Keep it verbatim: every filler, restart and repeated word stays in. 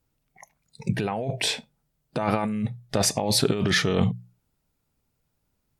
glaubt daran, dass Außerirdische